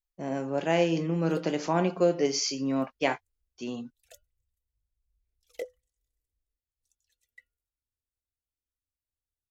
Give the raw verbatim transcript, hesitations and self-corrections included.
Eh, vorrei il numero telefonico del signor Piatti.